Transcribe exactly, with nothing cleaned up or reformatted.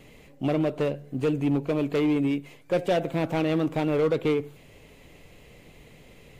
मरम्मत जल्दी मुकम्मल कई वेंदी। करचात खां थाणे अहमद खान रोड खे